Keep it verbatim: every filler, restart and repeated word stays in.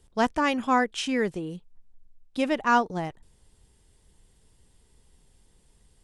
Let thine heart cheer thee. Give it outlet.